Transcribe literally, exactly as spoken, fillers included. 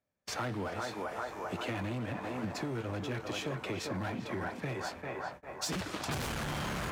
Sideways. You can't aim it. And two, it'll eject a shell casing right into your face. See?